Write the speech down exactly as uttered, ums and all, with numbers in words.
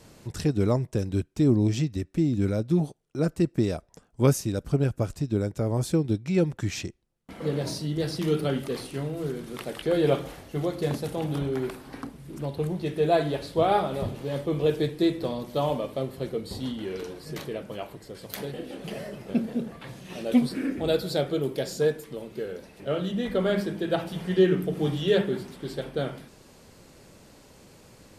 Entrée de l'antenne de théologie des Pays de l'Adour, l'A T P A. Voici la première partie de l'intervention de Guillaume Cuchet. Merci, merci de votre invitation, de votre accueil. Alors, je vois qu'il y a un certain nombre de, d'entre vous qui étaient là hier soir. Alors, je vais un peu me répéter de temps en temps. Bah, enfin, vous ferez comme si euh, c'était la première fois que ça sortait. On a, tous, on a tous un peu nos cassettes. Donc, euh... alors, l'idée, quand même, c'était d'articuler le propos d'hier, que, que certains